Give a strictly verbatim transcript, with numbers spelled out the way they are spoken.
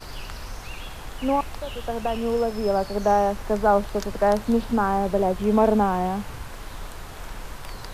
Ну а что ты тогда не уловила, когда я сказал, что ты такая смешная, блядь, юморная?